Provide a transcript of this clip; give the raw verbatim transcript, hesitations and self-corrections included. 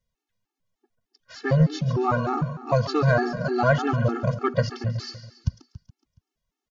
French Guiana also has a large number of Protestants.